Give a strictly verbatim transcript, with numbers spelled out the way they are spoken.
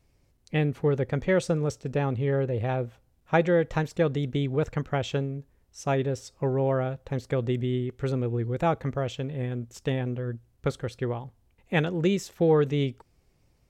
And for the comparison listed down here, they have Hydra timescale D B with compression, Citus, Aurora timescale D B presumably without compression, and standard PostgreSQL. And at least for the